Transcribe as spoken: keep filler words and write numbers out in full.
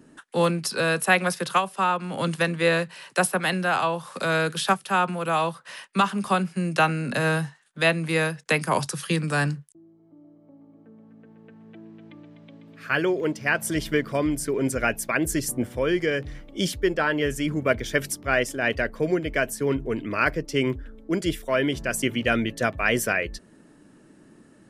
und äh, zeigen, was wir drauf haben. Und wenn wir das am Ende auch äh, geschafft haben oder auch machen konnten, dann äh, werden wir, denke ich, auch zufrieden sein. Hallo und herzlich willkommen zu unserer zwanzigsten Folge. Ich bin Daniel Seehuber, Geschäftsbereichsleiter Kommunikation und Marketing und ich freue mich, dass ihr wieder mit dabei seid.